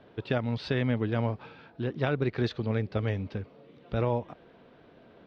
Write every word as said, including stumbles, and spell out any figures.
Mettiamo un seme, vogliamo, gli alberi crescono lentamente, però